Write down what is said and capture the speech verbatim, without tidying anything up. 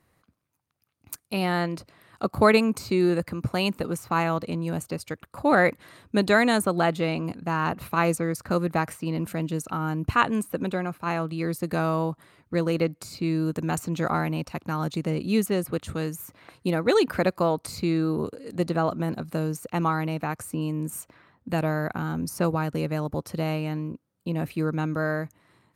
And according to the complaint that was filed in U S District Court, Moderna is alleging that Pfizer's COVID vaccine infringes on patents that Moderna filed years ago related to the messenger R N A technology that it uses, which was, you know, really critical to the development of those mRNA vaccines that are um, so widely available today. And, you know, if you remember